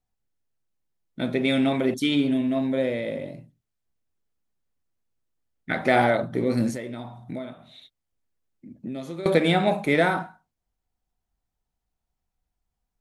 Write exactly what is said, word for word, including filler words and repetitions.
No tenía un nombre chino, un nombre... Ah, claro, tipo Sensei, no. Bueno, nosotros teníamos que era